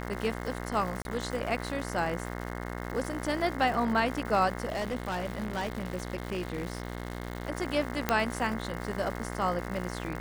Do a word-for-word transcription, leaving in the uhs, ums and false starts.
the gift of tongues which they exercised, was intended by Almighty God to edify and enlighten the spectators, and to give divine sanction to the apostolic ministry.